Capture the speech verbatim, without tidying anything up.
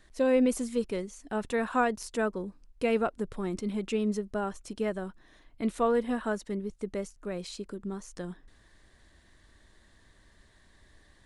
Sorry, Missus Vickers, after a hard struggle, gave up the point and her dreams of Bath together, and followed her husband with the best grace she could muster.